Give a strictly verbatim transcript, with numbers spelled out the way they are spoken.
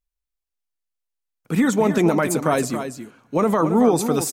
But here's one thing that might surprise you. One of our rules for the